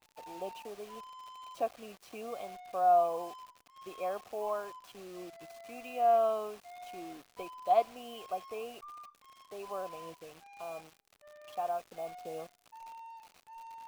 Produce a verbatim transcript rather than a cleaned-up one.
literally took me to and fro the airport, to the studios, to, they fed me, like, they, they were amazing. Um, shout out to them, too.